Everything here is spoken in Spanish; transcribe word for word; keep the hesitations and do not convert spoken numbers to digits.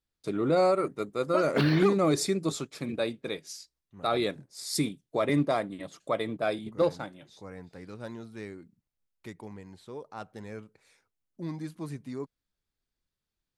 celular, ta, ta, ta, en mil novecientos ochenta y tres. Está Vale. bien, sí, cuarenta años, cuarenta y dos cuarenta años. cuarenta y dos años de que comenzó a tener un dispositivo